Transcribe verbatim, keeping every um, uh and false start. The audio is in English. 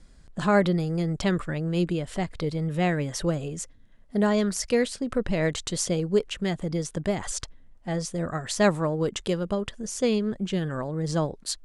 The hardening and tempering may be effected in various ways, and I am scarcely prepared to say which method is the best, as there are several which give about the same general results.